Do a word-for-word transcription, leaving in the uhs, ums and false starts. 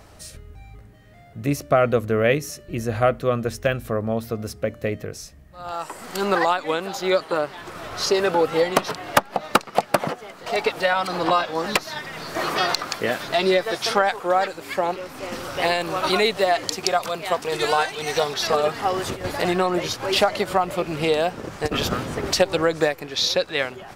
This part of the race is hard to understand for most of the spectators. Uh, in the light ones, you got the centerboard here, and you just kick it down in the light ones. Yeah. And you have the track right at the front, and you need that to get upwind properly in the light when you're going slow. And you normally just chuck your front foot in here and just tip the rig back and just sit there and